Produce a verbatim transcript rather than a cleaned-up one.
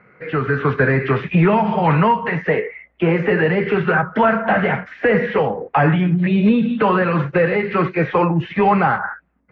de esos derechos. Y ojo, nótese que ese derecho es la puerta de acceso al infinito de los derechos que soluciona